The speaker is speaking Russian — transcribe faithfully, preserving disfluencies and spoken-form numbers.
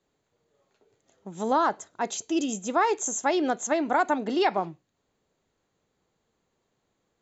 влад а четыре издевается своим над своим братом глебом